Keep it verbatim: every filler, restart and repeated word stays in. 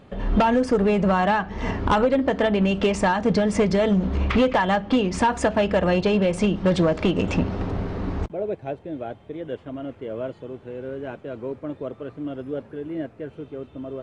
बालू सुरवे द्वारा आवेदन पत्र देने के साथ जल्द से जल्द ये तालाब की साफ सफाई करवाई जाए वैसी रजूआत की गई थी। बराबर, खास कर बात करिए दशामानो तहेवार शुरू थई रह्यो छे, आपे अगाऊ पण कोर्पोरेशन में रजूआत करेली, अत्यार शुं कहेवुं तमारुं?